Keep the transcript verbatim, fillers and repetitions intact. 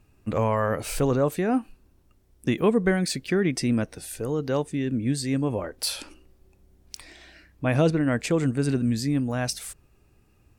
are Philadelphia, the overbearing security team at the Philadelphia Museum of Art. My husband and our children visited the museum last